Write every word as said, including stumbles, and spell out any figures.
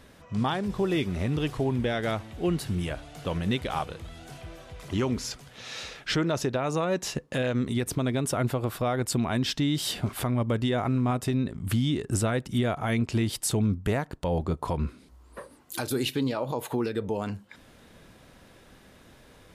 Meinem Kollegen Hendrik Hohenberger und mir, Dominik Abel. Jungs, schön, dass ihr da seid. Ähm, jetzt mal eine ganz einfache Frage zum Einstieg. Fangen wir bei dir an, Martin. Wie seid ihr eigentlich zum Bergbau gekommen? Also ich bin ja auch auf Kohle geboren.